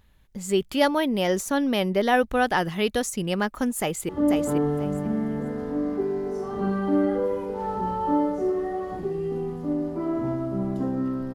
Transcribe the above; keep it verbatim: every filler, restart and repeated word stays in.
যেতিয়া মই নেলছন মেণ্ডেলাৰ ওপৰত আধাৰিত চিনেমাখন চাইছিল চাইছিল চাইছিল